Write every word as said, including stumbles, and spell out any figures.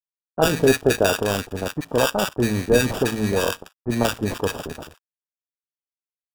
Ha interpretato anche una piccola parte in Gangs of New York di Martin Scorsese.